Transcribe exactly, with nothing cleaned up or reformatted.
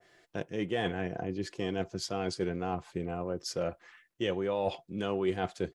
again, I, I just can't emphasize it enough. You know, it's, uh, yeah, we all know we have to